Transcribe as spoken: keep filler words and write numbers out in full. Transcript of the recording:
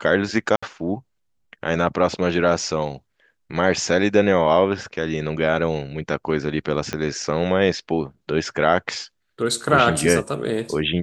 Carlos e Cafu. Aí na próxima geração, Marcelo e Daniel Alves, que ali não ganharam muita coisa ali pela seleção, mas, pô, dois craques. Dois Hoje em craques, dia, exatamente. hoje em